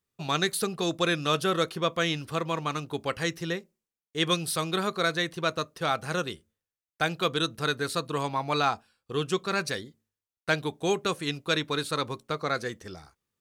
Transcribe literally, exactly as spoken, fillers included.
ମାନେକ୍‌ଶଙ୍କ ଉପରେ ନଜର ରଖିବା ପାଇଁ ଇନଫର୍ମରମାନଙ୍କୁ ପଠାଇଥିଲେ ଏବଂ ସଂଗ୍ରହ କରାଯାଇଥିବା ତଥ୍ୟ ଆଧାରରେ ତାଙ୍କ ବିରୁଦ୍ଧରେ ଦେଶଦ୍ରୋହ ମାମଲା ରୁଜୁ କରାଯାଇ ତାଙ୍କୁ କୋର୍ଟ ଅଫ୍ ଇନକ୍ୱାରି ପରିସରଭୁକ୍ତ କରାଯାଇଥିଲା।